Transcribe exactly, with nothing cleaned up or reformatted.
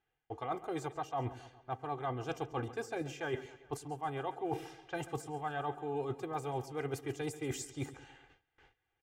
Kolanko i zapraszam na program Rzecz o Polityce. Dzisiaj podsumowanie roku, część podsumowania roku, tym razem o cyberbezpieczeństwie i wszystkich